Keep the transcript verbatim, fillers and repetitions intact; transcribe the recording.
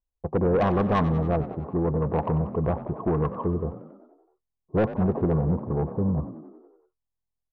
Opererade alla dammar och verktygslådor bakom mister Bertils hårdrocksskivor. Jag öppnade till och med mikrovågsugnen.